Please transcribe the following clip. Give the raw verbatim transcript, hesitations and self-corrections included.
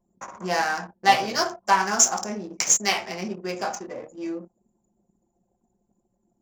ya like you know thanos after he snap and then he wake up to that view